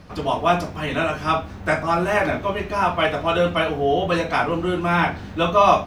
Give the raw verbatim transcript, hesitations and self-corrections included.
จะบอกว่าจะไปแล้วนะครับแต่ตอนแรกเนี่ยก็ไม่กล้าไปแต่พอเดินไปโอ้โหบรรยากาศร่มรื่นมากแล้วก็